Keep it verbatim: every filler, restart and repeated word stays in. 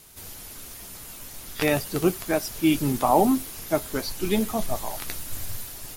Fährst du rückwärts gegen Baum, verquerst du den Kofferraum.